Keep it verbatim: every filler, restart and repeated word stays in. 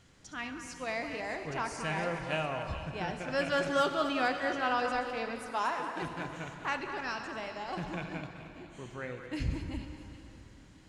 Times Square here. We're talked center about. of hell. Yes, for those of us local New Yorkers, not always our favorite spot. Had to come out today, though. We're brave.